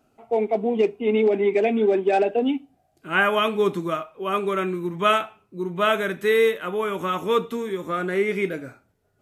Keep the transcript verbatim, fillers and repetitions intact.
Akkon qabuu jettiini walii galanii wal jaalatanii. Haa waan gootu gaa waan godhan gurbaa gurbaa gartee aboo yookaan kootu yookaan hiikii dhagaa.